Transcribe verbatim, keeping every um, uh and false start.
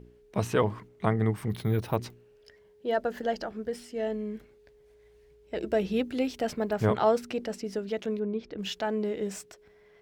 was ja auch lang genug funktioniert hat. Ja, aber vielleicht auch ein bisschen ja, überheblich, dass man davon ja. ausgeht, dass die Sowjetunion nicht imstande ist,